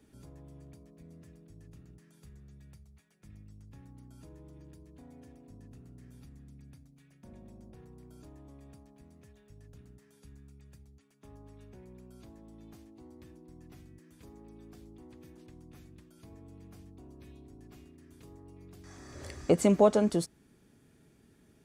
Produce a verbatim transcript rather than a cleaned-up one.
It's important to